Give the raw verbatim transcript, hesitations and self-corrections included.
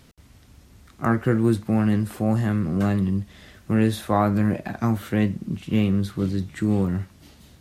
Arkard was born in Fulham, London, where his father, Alfred James, was a jeweller.